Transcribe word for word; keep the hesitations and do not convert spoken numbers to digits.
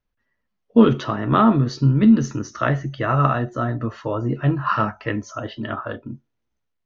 Oldtimer müssen mindestens dreißig Jahre alt sein, bevor sie ein H-Kennzeichen erhalten.